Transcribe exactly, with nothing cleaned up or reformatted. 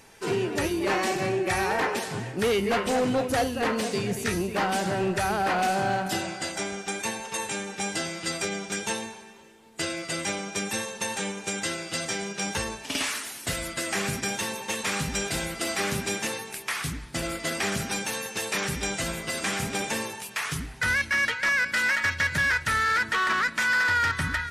నేల పూను చల్లండి సింగారంగా